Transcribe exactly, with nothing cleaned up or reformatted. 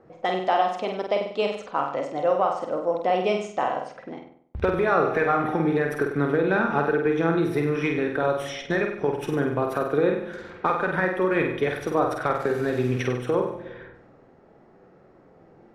Ստանի տարածքեն մտել կեղծ քարտեզներով ասելով, որ դա իրենց տարածքն է։ Տվյալ տեղանքում իրենց գտնվելը Ադրբեջանի զինուժի ներկայացուցիչները փորձում են բացատրել ակնհայտորեն կեղծված քարտեզների միջոցով